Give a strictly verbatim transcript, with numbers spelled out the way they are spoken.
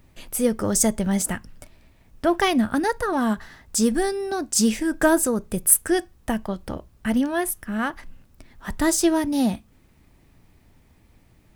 強くおっしゃってました。同会のあなたは自分の自負画像って作ったことありますか？私はね、